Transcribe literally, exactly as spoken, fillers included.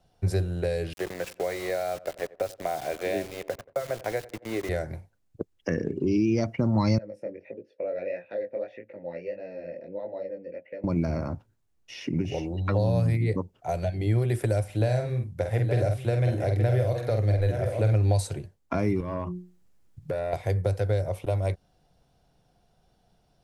انزل جيم شوية، بحب اسمع اغاني، بحب اعمل حاجات كتير يعني. آه، ايه افلام معينه مثلا بتحب تتفرج عليها؟ حاجه تبع شركه معينه، انواع معينه من الافلام، ولا مش مش حاجه والله بالظبط؟ انا ميولي في الافلام، بحب الافلام الاجنبي اكتر من الافلام المصري. ايوه، اه. بحب اتابع افلام